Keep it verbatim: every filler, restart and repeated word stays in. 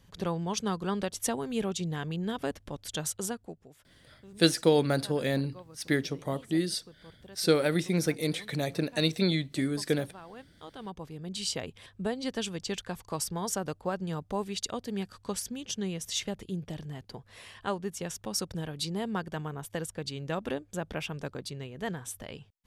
którą można oglądać całymi rodzinami, nawet podczas zakupów. Physical, mental, and spiritual properties. So everything's like interconnected. Anything you do is gonna... O tym opowiemy dzisiaj. Będzie też wycieczka w kosmos, a dokładnie opowieść o tym, jak kosmiczny jest świat internetu. Audycja Sposób na rodzinę. Magda Manasterska, dzień dobry. Zapraszam do godziny jedenastej.